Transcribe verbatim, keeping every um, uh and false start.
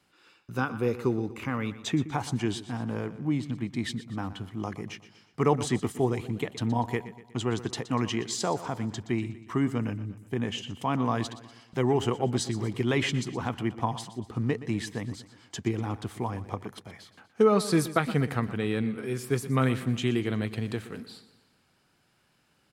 That vehicle will carry two passengers and a reasonably decent amount of luggage. But obviously before they can get to market, as well as the technology itself having to be proven and finished and finalised, there are also obviously regulations that will have to be passed that will permit these things to be allowed to fly in public space. Who else is backing the company, and is this money from Geely going to make any difference?